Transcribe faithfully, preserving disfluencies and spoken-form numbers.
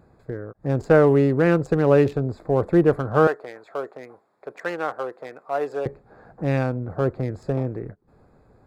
sphere. And so we ran simulations for three different hurricanes, Hurricane Katrina, Hurricane Isaac, and Hurricane Sandy.